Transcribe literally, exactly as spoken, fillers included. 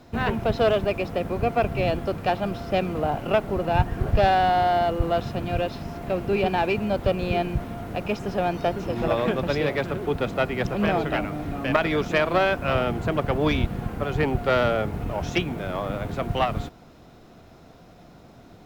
Confessores d'aquesta època, perquè en tot cas em sembla recordar que les senyores que duien hàbit no tenien aquestes avantatges de la professió. No tenien aquesta potestat i aquesta pensa que no. Màrius Serra, em sembla que avui presenta o signa exemplars